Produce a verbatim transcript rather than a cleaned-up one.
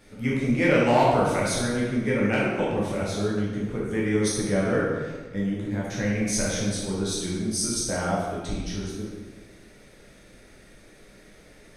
You can get a law professor and you can get a medical professor and you can put videos together and you can have training sessions for the students, the staff, the teachers, the